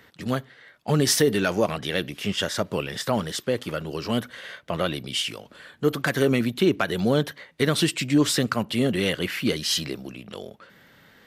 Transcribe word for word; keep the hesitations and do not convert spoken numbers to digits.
Du moins, on essaie de l'avoir en direct du Kinshasa pour l'instant. On espère qu'il va nous rejoindre pendant l'émission. Notre quatrième invité, et pas des moindres, est dans ce studio cinquante et un de R F I à Issy-les-Moulineaux.